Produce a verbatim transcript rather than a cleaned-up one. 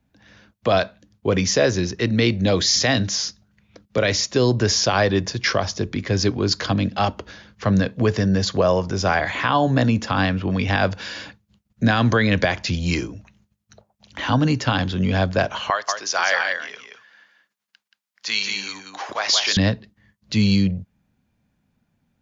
But what he says is it made no sense, but I still decided to trust it because it was coming up from the within this well of desire. How many times when we have, now I'm bringing it back to you. How many times when you have that heart's Heart desire, desire in you, do you, do you question it? Do you